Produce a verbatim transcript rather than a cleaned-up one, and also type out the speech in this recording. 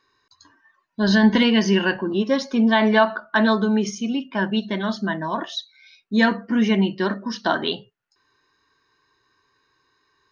Les entregues i recollides tindran lloc en el domicili que habiten els menors i el progenitor custodi.